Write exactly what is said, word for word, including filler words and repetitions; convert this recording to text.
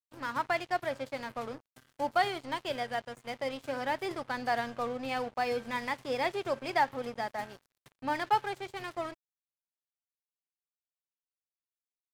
महापालिका प्रशासनाकडून उपाययोजना केल्या जात असल्या तरी शहरातील दुकानदारांकडून या उपाययोजनांना केराची टोपली दाखवली जात आहे। मनपा प्रशासनाकडून